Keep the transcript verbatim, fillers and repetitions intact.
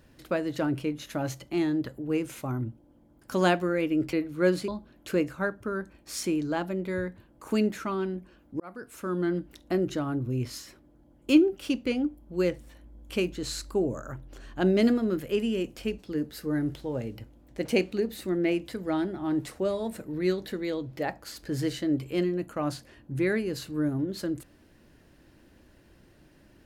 by the John Cage Trust and Wave Farm. Collaborating with Rosie, Twig Harper, C. Lavender, Quintron, Robert Furman, and John Weiss. In keeping with Cage's score, a minimum of eighty-eight tape loops were employed. The tape loops were made to run on twelve reel-to-reel decks positioned in and across various rooms and